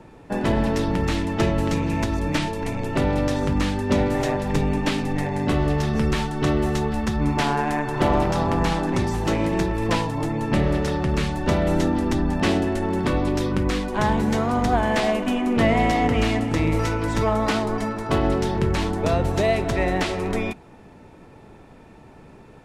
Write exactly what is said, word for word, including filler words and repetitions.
Back then